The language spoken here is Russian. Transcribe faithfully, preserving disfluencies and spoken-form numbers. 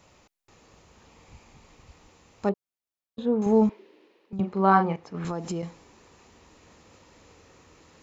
Почему живу, не планет в воде.